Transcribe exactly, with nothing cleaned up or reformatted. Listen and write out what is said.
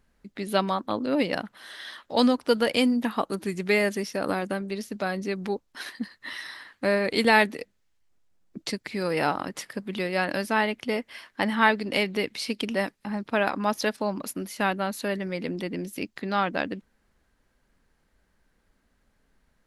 bir zaman alıyor ya. O noktada en rahatlatıcı beyaz eşyalardan birisi bence bu. Ee, ileride çıkıyor ya, çıkabiliyor. Yani özellikle hani her gün evde bir şekilde hani para masraf olmasın, dışarıdan söylemeyelim dediğimiz ilk gün arda arda